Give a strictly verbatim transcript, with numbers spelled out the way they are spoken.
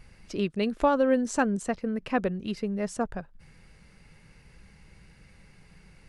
At evening, father and son sat in the cabin eating their supper.